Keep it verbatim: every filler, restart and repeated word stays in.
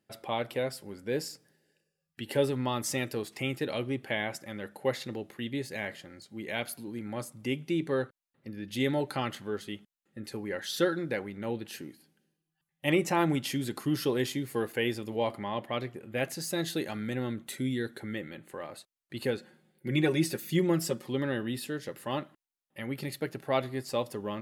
podcast was this: because of Monsanto's tainted, ugly past and their questionable previous actions, we absolutely must dig deeper into the G M O controversy until we are certain that we know the truth. Anytime we choose a crucial issue for a phase of the Walk a Mile project, that's essentially a minimum two-year commitment for us, because we need at least a few months of preliminary research up front, and we can expect the project itself to run